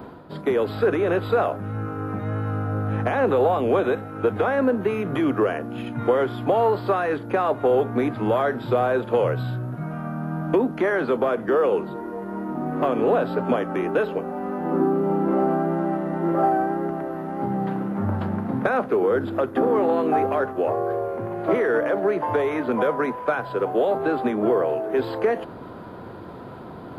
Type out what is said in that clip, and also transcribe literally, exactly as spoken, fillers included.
scale city in itself. And along with it, the Diamond D Dude Ranch, where small-sized cowpoke meets large-sized horse. Who cares about girls? Unless it might be this one. Afterwards, a tour along the Art Walk. Here, every phase and every facet of Walt Disney World is sketched